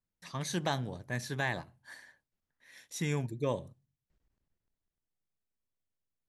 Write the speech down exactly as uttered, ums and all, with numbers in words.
尝试办过，但失败了，信用不够。